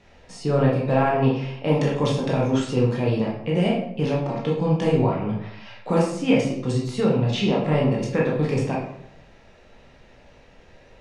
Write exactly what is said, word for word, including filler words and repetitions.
che per anni è intercorsa tra Russia e Ucraina, ed è il rapporto con Taiwan. Qualsiasi posizione la Cina prende rispetto a quel che sta